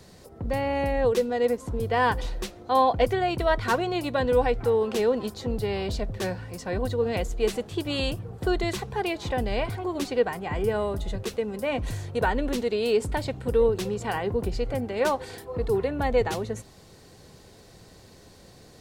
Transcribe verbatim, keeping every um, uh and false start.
네, 오랜만에 뵙습니다. 어, 애들레이드와 다윈을 기반으로 활동해온 이충재 셰프, 저희 호주 공영 에스비에스 티비 푸드 사파리에 출연해 한국 음식을 많이 알려주셨기 때문에 이 많은 분들이 스타 셰프로 이미 잘 알고 계실 텐데요. 그래도 오랜만에 나오셨습니다.